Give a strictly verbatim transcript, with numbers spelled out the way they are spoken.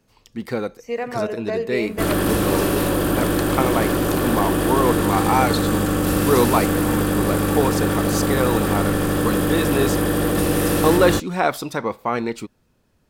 Because at the, because at the end of the day, I kind of like put my world and my eyes to real like, like course and how to scale and how to run business. Unless you have some type of financial